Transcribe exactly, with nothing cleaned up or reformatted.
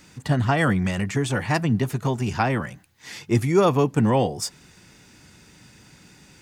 ten hiring managers are having difficulty hiring. If you have open roles,